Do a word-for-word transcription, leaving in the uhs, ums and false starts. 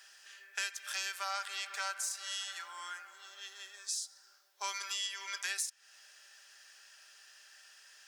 et prevaricationis omnium des